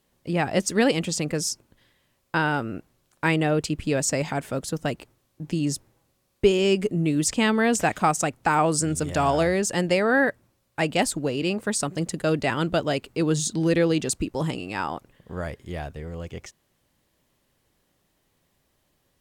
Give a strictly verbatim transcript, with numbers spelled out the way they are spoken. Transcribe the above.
Yeah, it's really interesting because um, I know T P U S A had folks with like these big news cameras that cost like thousands of yeah. dollars, and they were, I guess, waiting for something to go down, but like it was literally just people hanging out. Right. Yeah, they were like. Ex-